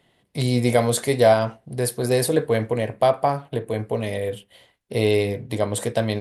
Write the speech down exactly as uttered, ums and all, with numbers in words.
Y digamos que ya después de eso le pueden poner papa, le pueden poner, eh, digamos que también